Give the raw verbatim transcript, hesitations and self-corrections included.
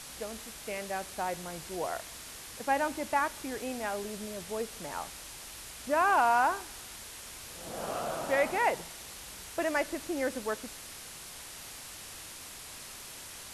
don't just stand outside my door. If I don't get back to your email, leave me a voicemail. Duh. Very good. But in my fifteen years of work